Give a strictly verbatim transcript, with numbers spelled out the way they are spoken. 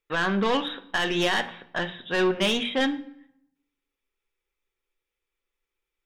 bàndols aliats es reuneixen